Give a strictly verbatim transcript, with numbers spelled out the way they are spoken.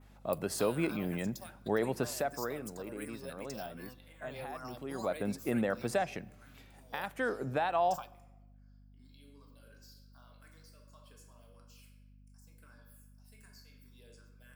of the Soviet Union were able to separate in the late eighties and early nineties and had nuclear weapons in their possession. After that all... You will have noticed, um, I get self-conscious when I watch, I think I've, I think I've seen videos of